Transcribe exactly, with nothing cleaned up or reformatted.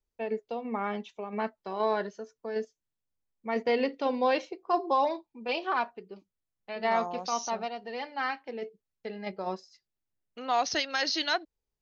para ele tomar, anti-inflamatório, essas coisas. Mas ele tomou e ficou bom, bem rápido. Era o que Nossa. faltava, era drenar aquele, aquele negócio. Nossa, imagina a